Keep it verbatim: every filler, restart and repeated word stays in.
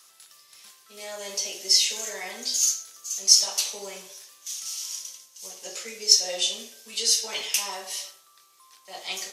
You now then take this shorter end and start pulling. Like the previous version, we just won't have that anchor